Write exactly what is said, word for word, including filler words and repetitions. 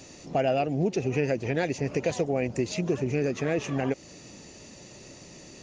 para dar muchas soluciones adicionales. En este caso, cuarenta y cinco soluciones adicionales es una